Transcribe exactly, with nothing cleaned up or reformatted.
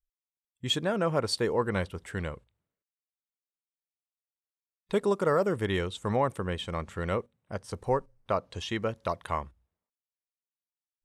You should now know how to stay organized with TrueNote. Take a look at our other videos for more information on TrueNote at support dot toshiba dot com.